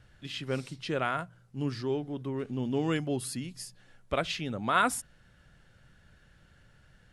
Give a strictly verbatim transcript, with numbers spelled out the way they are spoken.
eles tiveram que tirar no jogo, do, no, no Rainbow Six, para a China. Mas